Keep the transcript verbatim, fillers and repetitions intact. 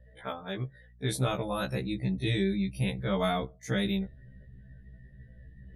time. There's not a lot that you can do. You can't go out trading